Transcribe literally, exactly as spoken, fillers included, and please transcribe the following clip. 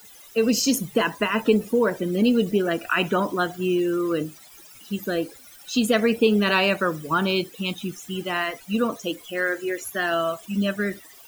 it was just that back and forth. And then he would be like, I don't love you. And he's like, she's everything that I ever wanted. Can't you see that? You don't take care of yourself. You never